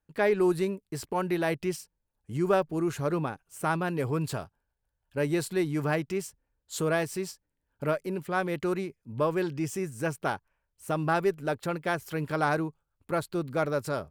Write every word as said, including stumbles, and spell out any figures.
Ankylosing spondylitis युवा पुरुषहरूमा सामान्य हुन्छ र यसले युभाइटिस, सोरायसिस र इन्फ्लामेटोरी बवेल डिसिज जस्ता सम्भावित लक्षणका शृङ्खलाहरू प्रस्तुत गर्दछ।